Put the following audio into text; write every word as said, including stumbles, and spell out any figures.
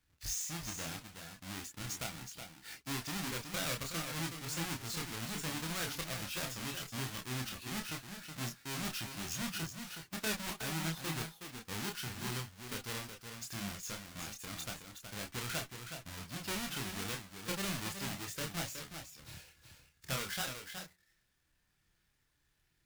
всегда есть наставница. И эти люди, как правило, поскольку они представляют высокие амбиции, они понимают, что обучаться лучше нужно у лучших и лучших, у лучших из лучших, и поэтому они находят лучших в деле, в котором стремятся мастером стать. Первый шаг, первый шаг. Найдите лучших в деле, в котором вы стремитесь стать мастером. Второй шаг, второй шаг.